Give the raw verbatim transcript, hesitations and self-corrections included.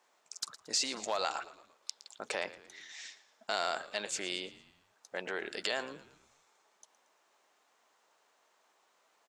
You see, voila. Okay, uh, and if we render it again,